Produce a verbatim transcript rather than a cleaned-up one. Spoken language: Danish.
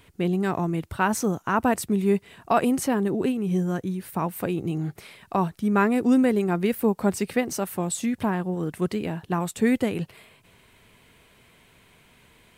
Meldinger om et presset arbejdsmiljø og interne uenigheder i fagforeningen. Og de mange udmeldinger vil få konsekvenser for sygeplejerådet, vurderer Laust Høgedal.